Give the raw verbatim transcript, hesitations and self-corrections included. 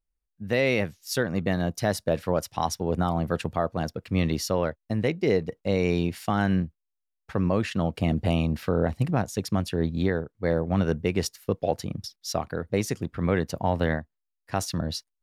they have certainly been a test bed for what's possible with not only virtual power plants, but community solar. And they did a fun promotional campaign for, I think, about six months or a year, where one of the biggest football teams, soccer, basically promoted to all their customers